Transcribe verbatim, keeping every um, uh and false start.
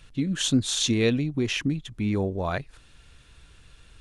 You sincerely wish me to be your wife?